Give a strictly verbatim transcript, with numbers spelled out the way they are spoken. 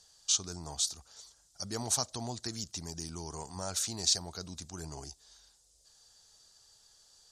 del nostro. Abbiamo fatto molte vittime dei loro, ma al fine siamo caduti pure noi.